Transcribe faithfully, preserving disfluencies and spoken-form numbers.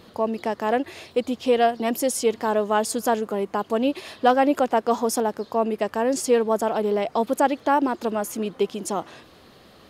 कमीका कारण यतिखेर न्याम्से सेयर कारोबार सुचारू गरे तापनि लगानीकर्ताको हौसलाको कमीका कारण सेयर बजार अहिलेलाई औपचारिकता मात्रमा सीमित देखिन्छ।